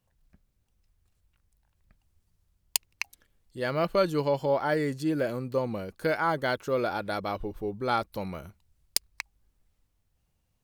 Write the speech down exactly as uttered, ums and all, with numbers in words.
Yame ƒe dzoxɔxɔ ayi dzi le ŋdɔ me ke agatrɔ le aɖabaƒoƒo blaetɔ̃ me.